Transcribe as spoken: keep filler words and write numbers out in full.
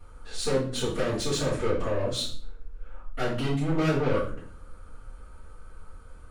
said Sir Francis after a pause, "I give you my word